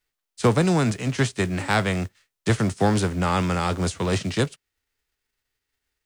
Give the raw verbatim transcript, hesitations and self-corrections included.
So if anyone's interested in having different forms of non-monogamous relationships,